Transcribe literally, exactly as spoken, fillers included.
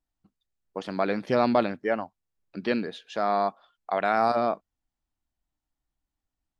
Pues en Valencia dan valenciano, ¿entiendes? O sea, habrá